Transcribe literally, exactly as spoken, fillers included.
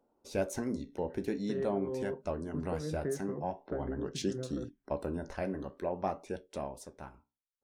sẽ sang nhị bỏ bây giờ ý đông thì tàu nhầm rồi sẽ sang ốp bỏ nó có chi kỳ bỏ tàu nhầm thái nó có plau bát thiết trào sát tàng